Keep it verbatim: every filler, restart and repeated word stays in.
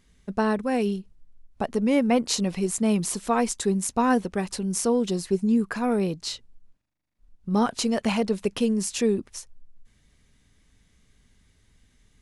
a bad way, but the mere mention of his name sufficed to inspire the Breton soldiers with new courage. Marching at the head of the king's troops,